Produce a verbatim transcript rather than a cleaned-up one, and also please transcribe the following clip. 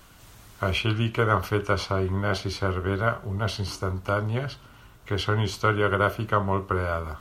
Així li queden fetes a Ignasi Cervera unes instantànies que són història gràfica molt preada.